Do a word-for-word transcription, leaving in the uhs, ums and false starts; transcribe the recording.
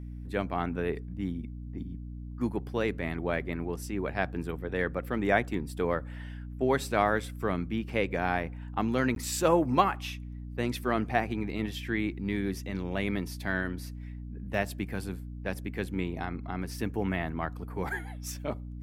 jump on the the the Google Play bandwagon. We'll see what happens over there. But from the iTunes store, four stars from B K Guy. I'm learning so much. Thanks for unpacking the industry news in layman's terms. That's because of that's because me. I'm I'm a simple man, Mark LaCour. So.